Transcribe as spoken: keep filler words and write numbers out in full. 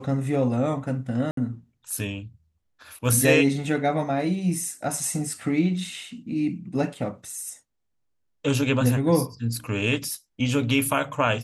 tocando violão, cantando. Sim. E aí Você, a gente jogava mais Assassin's Creed e Black Ops. eu joguei Já bastante jogou? Assassin's Creed e joguei Far Cry.